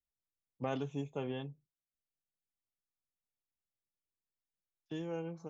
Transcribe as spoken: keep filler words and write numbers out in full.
Vale, sí, está bien. Sí, vale,